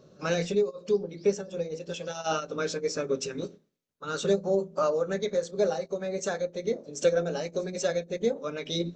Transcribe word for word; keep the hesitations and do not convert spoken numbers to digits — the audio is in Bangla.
মানে অ্যাকচুয়ালি একটু ডিপ্রেশন চলে গেছে, তো সেটা তোমার সঙ্গে শেয়ার করছি আমি। মানে আসলে ও আহ, ওর নাকি ফেসবুকে লাইক কমে গেছে আগের থেকে, ইনস্টাগ্রামে লাইক কমে গেছে আগের থেকে, ওর নাকি